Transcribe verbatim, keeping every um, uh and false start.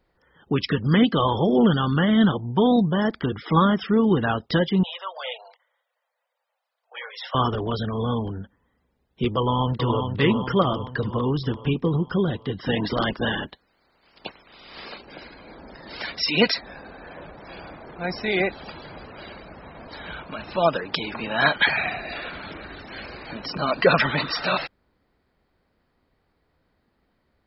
which could make a hole in a man a bull bat could fly through without touching either wing. Weary's father wasn't alone. He belonged to a big club composed of people who collected things like that. See it? I see it. My father gave me that. It's not government stuff.